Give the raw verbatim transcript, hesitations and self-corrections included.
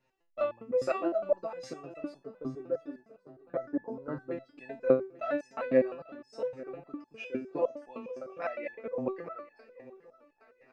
بس عامة برضه حاسس إن فرصة الحظ البدري ممكن تبقى مناسبة ليك، يعني أنت أنت عايز حاجة ليها علاقة بالصيف، ممكن تخش في أطفال مثلا عادي، يعني هما كمان